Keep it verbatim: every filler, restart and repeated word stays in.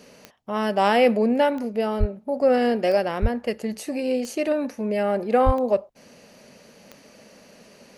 아, 나의 못난 부변 혹은 내가 남한테 들추기 싫은 부면 이런 것